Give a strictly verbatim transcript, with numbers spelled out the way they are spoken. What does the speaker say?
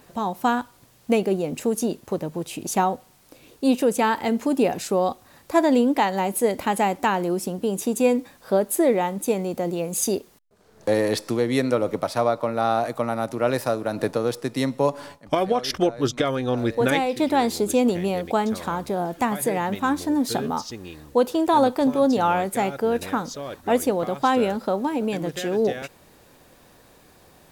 爆发，那个演出季不得不取消。艺术家 Ampudia 说，他的灵感来自他在大流行病期间和自然建立的联系。Estuve viendo lo que pasaba con la con la naturaleza durante todo este tiempo. I watched what was going on with nature. 我在这段时间里面观察着大自然发生了什么。我听到了更多鸟儿在歌唱，而且我的花园和外面的植物